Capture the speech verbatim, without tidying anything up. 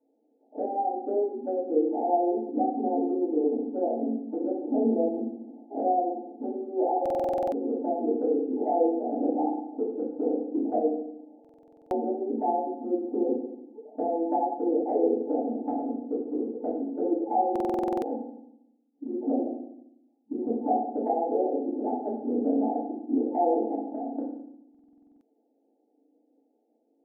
And those voters, I recommend doing this then, within ten minutes. And when you are in the find your vote, you always want to go back to the source, because when you find glitches, and that's what you're always going to find glitches. And so it's always, you can, you can trust the finder, and you cannot trust the analysis. You always have to find it.